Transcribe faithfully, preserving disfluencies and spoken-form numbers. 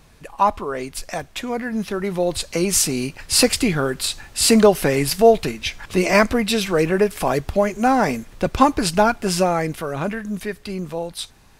operates at two hundred thirty volts A C, sixty hertz, single phase voltage. The amperage is rated at five point nine. The pump is not designed for one hundred fifteen volts